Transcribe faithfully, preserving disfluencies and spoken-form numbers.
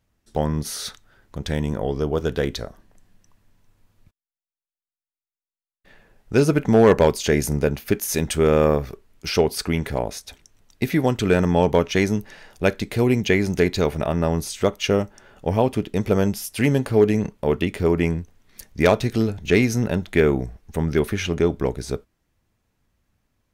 response containing all the weather data. There's a bit more about JSON than fits into a short screencast. If you want to learn more about JSON, like decoding JSON data of an unknown structure, or how to implement stream encoding or decoding, the article JSON and Go from the official Go blog is a